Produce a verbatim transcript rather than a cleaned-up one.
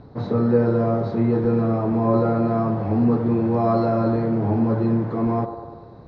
सल्ली अला सय्यदना मौलाना मुहम्मद व अला आलि मुहम्मदिन कमा